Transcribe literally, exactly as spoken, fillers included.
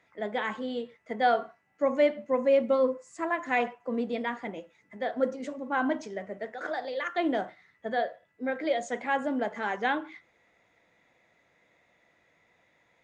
laga hi thada probable salakai comedian akhane thada mati shong papa machilla thada kakla leila kaina thada merkli sarcasm la tha jang